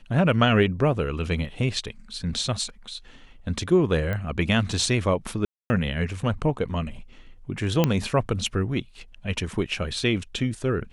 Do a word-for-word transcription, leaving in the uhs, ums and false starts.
I had a married brother living at Hastings, in Sussex, and to go there I began to save up for the journey out of my pocket money, which was only threepence per week, out of which I saved two-thirds.